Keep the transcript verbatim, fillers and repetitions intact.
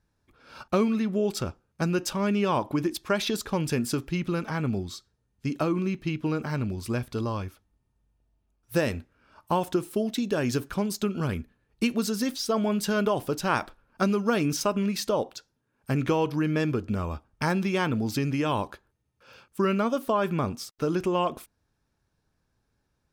Only water and the tiny ark with its precious contents of people and animals, the only people and animals left alive. Then, after forty days of constant rain, it was as if someone turned off a tap and the rain suddenly stopped, and God remembered Noah and the animals in the ark. For another five months the little ark